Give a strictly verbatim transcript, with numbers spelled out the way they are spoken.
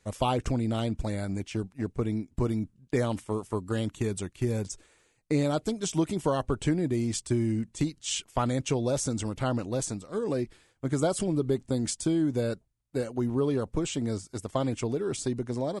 a five twenty-nine plan that you're you're putting putting down for, for grandkids or kids. And I think just looking for opportunities to teach financial lessons and retirement lessons early, because that's one of the big things, too, that, that we really are pushing is, is the financial literacy, because a lot of